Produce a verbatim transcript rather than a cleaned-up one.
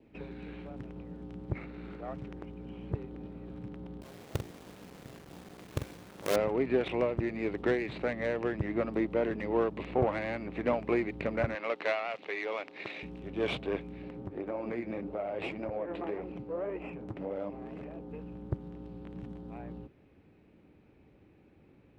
Well, we just love you, and you're the greatest thing ever, and you're going to be better than you were beforehand. If you don't believe it, come down here and look how I feel, and you just, uh, you don't need any advice. You know what to do. Well.